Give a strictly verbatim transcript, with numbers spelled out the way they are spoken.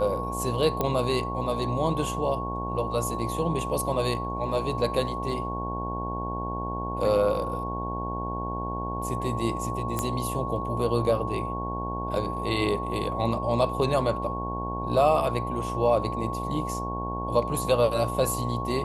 Euh, c'est vrai qu'on avait, on avait moins de choix lors de la sélection, mais je pense qu'on avait, on avait de la qualité. Euh, c'était des, c'était des émissions qu'on pouvait regarder euh, et, et on, on apprenait en même temps. Là, avec le choix, avec Netflix, on va plus vers la facilité.